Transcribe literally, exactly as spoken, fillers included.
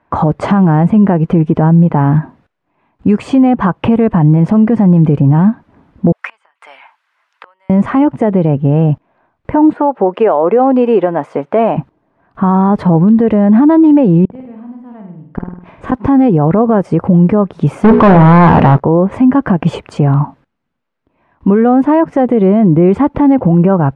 거창한 생각이 들기도 합니다. 육신의 박해를 받는 선교사님들이나 목회자들 또는 사역자들에게 평소 보기 어려운 일이 일어났을 때 아, 저분들은 하나님의 일들을 하는 사람이니까 사탄의 여러 가지 공격이 있을 거야 라고 생각하기 쉽지요. 물론 사역자들은 늘 사탄의 공격 앞에